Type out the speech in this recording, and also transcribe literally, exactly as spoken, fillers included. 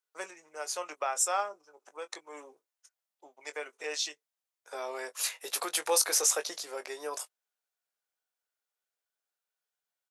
avec l'élimination de Barça, je ne pouvais que me tourner vers le P S G. Ah ouais. Et du coup, tu penses que ça sera qui qui va gagner entre